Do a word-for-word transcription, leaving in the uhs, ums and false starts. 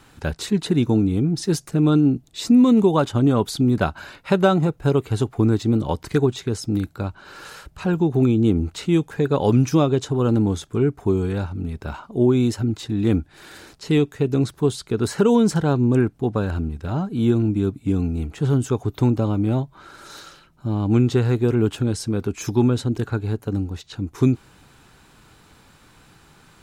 칠칠이공 님, 시스템은 신문고가 전혀 없습니다. 해당 협회로 계속 보내지면 어떻게 고치겠습니까? 팔구공이 님, 체육회가 엄중하게 처벌하는 모습을 보여야 합니다. 오이삼칠 님, 체육회 등 스포츠계도 새로운 사람을 뽑아야 합니다. 이응비읍 이응님, 최 선수가 고통당하며 어, 문제 해결을 요청했음에도 죽음을 선택하게 했다는 것이 참 분...